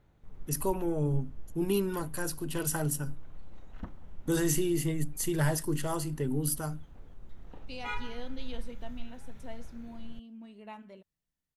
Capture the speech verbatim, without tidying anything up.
Es como un himno acá escuchar salsa. No sé si, si, si la has escuchado, si te gusta. Sí, aquí de donde yo soy también la salsa es muy, muy grande.